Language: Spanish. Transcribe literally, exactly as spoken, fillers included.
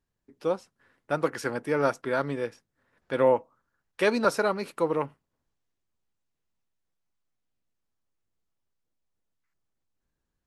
Egiptos, tanto que se metía a las pirámides. Pero, ¿qué vino a hacer a México, bro?